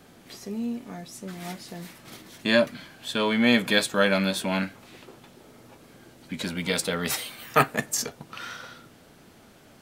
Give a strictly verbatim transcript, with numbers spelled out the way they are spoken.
Cine or simulation? Yep. So we may have guessed right on this one because we guessed everything on it. So.